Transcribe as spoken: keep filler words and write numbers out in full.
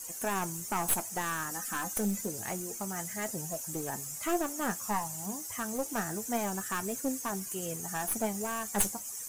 กรัมต่อสัปดาห์นะคะจนถึงอายุประมาณ ห้าถึงหก เดือนถ้าน้ำหนักของทั้งลูกหมาลูกแมวนะคะไม่ขึ้นตามเกณฑ์นะคะแสดงว่าอาจจะต้อง